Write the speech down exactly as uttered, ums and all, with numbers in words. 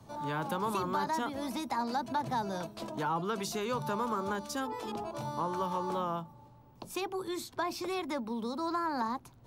Ya tamam Sen anlatacağım. Bana bir özet anlat bakalım. Ya abla bir şey yok, tamam anlatacağım. Allah Allah. Sen bu üst başı nerede buldun, onu anlat.